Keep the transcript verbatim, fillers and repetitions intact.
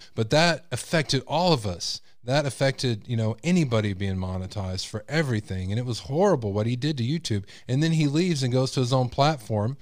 But that affected all of us. That affected, you know, anybody being monetized for everything. And it was horrible what he did to YouTube. And then he leaves and goes to his own platform